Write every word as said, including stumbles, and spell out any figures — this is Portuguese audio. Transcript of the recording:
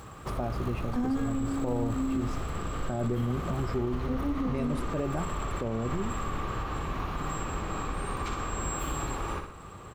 fácil deixar os personagens ah. fortes, sabe? É, muito, é um jogo uhum. menos predatório.